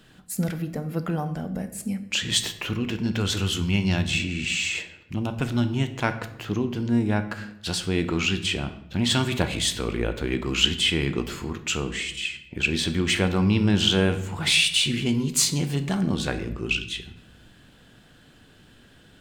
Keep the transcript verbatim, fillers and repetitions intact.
z Norwidem wygląda obecnie. Czy jest trudny do zrozumienia dziś? No na pewno nie tak trudny jak za swojego życia. To niesamowita historia, to jego życie, jego twórczość. Jeżeli sobie uświadomimy, że właściwie nic nie wydano za jego życie.